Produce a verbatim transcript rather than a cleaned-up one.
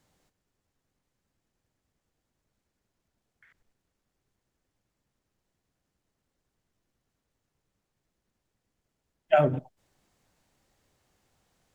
क्या हुआ?